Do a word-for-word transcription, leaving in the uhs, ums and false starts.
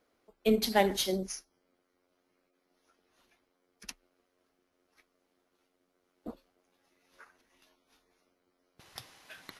interventions.